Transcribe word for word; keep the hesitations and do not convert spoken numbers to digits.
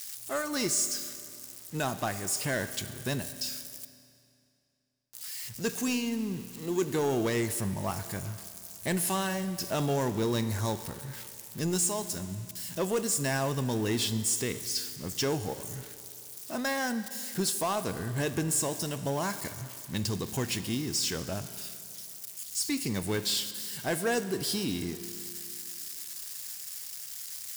Or at least, not by his character within it. The queen would go away from Malacca and find a more willing helper in the Sultan of what is now the Malaysian state of Johor, a man whose father had been Sultan of Malacca until the Portuguese showed up. Speaking of which, I've read that he